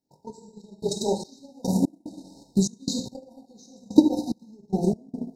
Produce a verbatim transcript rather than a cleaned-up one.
question.